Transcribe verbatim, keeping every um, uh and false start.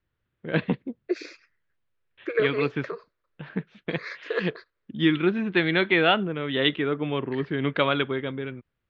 Y el Rossi, se- Loreto. y el Rossi se terminó quedando, ¿no? Y ahí quedó como Rusia y nunca más le puede cambiar el nombre.